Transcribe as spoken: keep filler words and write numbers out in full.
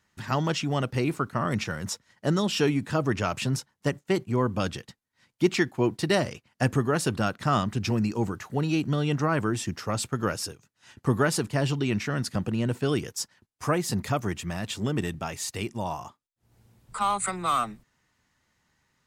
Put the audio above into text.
how much you want to pay for car insurance, and they'll show you coverage options that fit your budget. Get your quote today at Progressive dot com to join the over twenty-eight million drivers who trust Progressive. Progressive Casualty Insurance Company and Affiliates. Price and coverage match limited by state law. Call from mom.